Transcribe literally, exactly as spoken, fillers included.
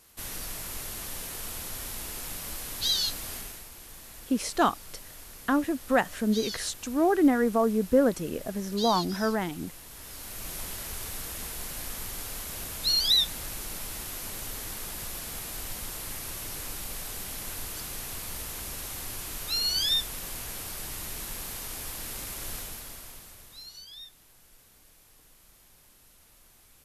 He stopped, out of breath from the extraordinary volubility of his long harangue.